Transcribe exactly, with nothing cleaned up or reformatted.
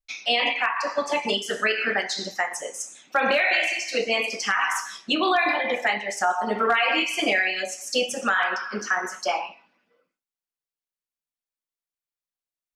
and practical techniques of rape prevention defenses. From bare basics to advanced attacks, you will learn how to defend yourself in a variety of scenarios, states of mind, and times of day.